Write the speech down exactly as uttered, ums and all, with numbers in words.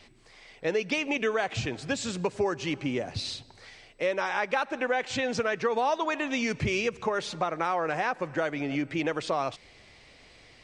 And they gave me directions. This is before G P S. And I, I got the directions, and I drove all the way to the U P. Of course, about an hour and a half of driving in the U P, never saw a